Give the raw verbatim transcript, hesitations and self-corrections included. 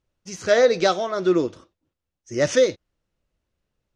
Israël est garant l'un de l'autre. C'est Yafé.